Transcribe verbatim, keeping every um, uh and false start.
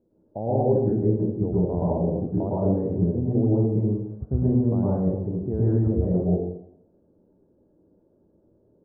All interfaces still problems through automation of invoicing, premium financing, carrier payables,